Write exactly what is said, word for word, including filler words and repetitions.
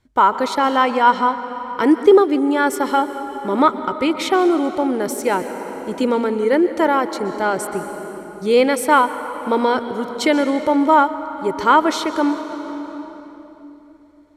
पाकशालायाः अन्तिमविन्यासः मम अपेक्षानुरूपं न स्यात् इति मम निरन्तरा चिन्ता अस्ति, येन सा मम रुच्यनुरूपं वा यथावश्यकं